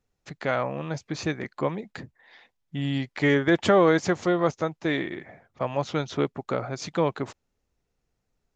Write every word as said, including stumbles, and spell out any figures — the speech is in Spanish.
gráfica, una especie de cómic, y que de hecho ese fue bastante famoso en su época, así como que